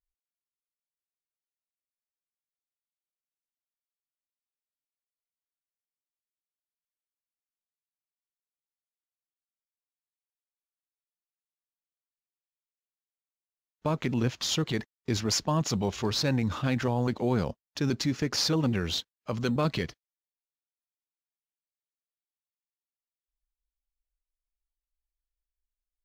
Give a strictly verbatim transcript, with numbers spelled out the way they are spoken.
Bucket lift circuit is responsible for sending hydraulic oil to the two fixed cylinders of the bucket.